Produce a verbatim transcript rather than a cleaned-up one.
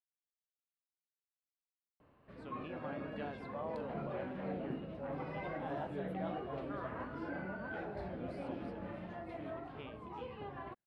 So Nehemiah does follow the cave.